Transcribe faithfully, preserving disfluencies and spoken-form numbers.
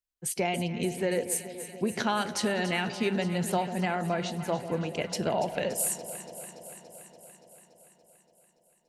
understanding is that it's we can't turn our humanness off and our emotions off when we get to the office.